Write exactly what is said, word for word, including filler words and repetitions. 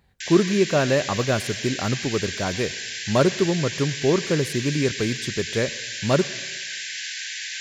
குறுகிய கால அவகாசத்தில் அனுப்புவதற்காக மருத்துவம் மற்றும் போர்க்கள செவிலியர் பயிற்சி பெற்ற மருத்